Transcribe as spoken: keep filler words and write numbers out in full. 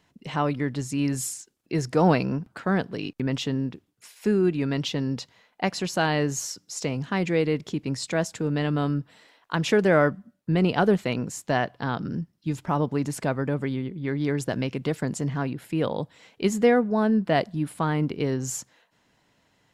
how your disease is going currently. You mentioned food, you mentioned exercise, staying hydrated, keeping stress to a minimum. I'm sure there are many other things that um, you've probably discovered over your, your years that make a difference in how you feel. Is there one that you find is